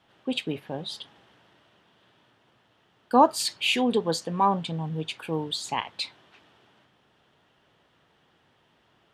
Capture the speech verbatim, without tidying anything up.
Which way first? God's shoulder was the mountain on which crows sat.